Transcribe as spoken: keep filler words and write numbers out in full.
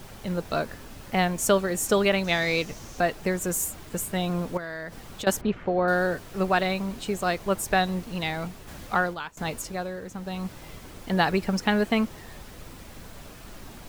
in the book, and Silver is still getting married, but there's this this thing where just before the wedding, she's like, let's spend, you know, our last nights together or something, and that becomes kind of a thing.